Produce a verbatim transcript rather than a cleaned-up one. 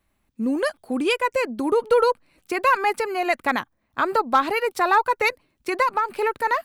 ᱱᱩᱱᱟᱹᱜ ᱠᱷᱩᱲᱭᱟᱹ ᱠᱟᱛᱮᱫ ᱫᱩᱲᱩᱵ ᱫᱩᱲᱩᱵ ᱪᱮᱫᱟᱜ ᱢᱮᱪᱮᱢ ᱧᱮᱞᱮᱫ ᱠᱟᱱᱟ ? ᱟᱢ ᱫᱚ ᱵᱟᱨᱦᱮ ᱨᱮ ᱪᱟᱞᱟᱣ ᱠᱟᱛᱮᱫ ᱪᱮᱫᱟᱜ ᱵᱟᱢ ᱠᱷᱮᱞᱳᱰ ᱠᱟᱱᱟ ?